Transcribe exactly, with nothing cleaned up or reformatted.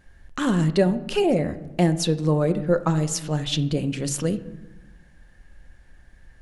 "I don't care," answered Lloyd, her eyes flashing dangerously.